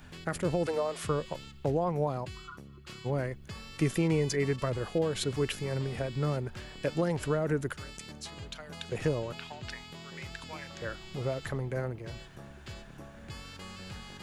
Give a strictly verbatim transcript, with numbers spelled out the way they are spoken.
After holding on for a long while away, the Athenians, aided by their horse, of which the enemy had none, at length routed the Corinthians, who retired to the hill, and halting, remained quiet there, without coming down again.